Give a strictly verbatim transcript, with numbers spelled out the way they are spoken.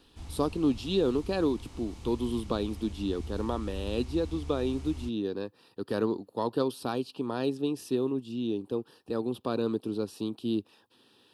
Só que no dia eu não quero, tipo, todos os buy-ins do dia, eu quero uma média dos buy-ins do dia, né? Eu quero qual que é o site que mais venceu no dia. Então, tem alguns parâmetros assim que